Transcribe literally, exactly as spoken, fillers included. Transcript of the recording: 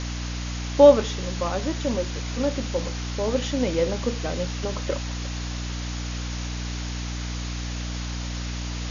Površinu baze ćemo izračunati pomoću površine jednakotranjecnog trokutnika.